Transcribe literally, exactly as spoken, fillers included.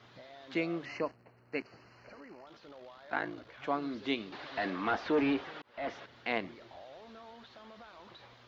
Cheng Seok Tech, Tan Chuang Jing, and Masuri S N